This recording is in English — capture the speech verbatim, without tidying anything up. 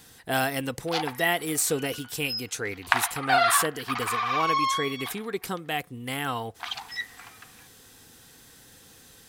Uh, and the point of that is so that he can't get traded. He's come out and said that he doesn't want to be traded. If he were to come back now,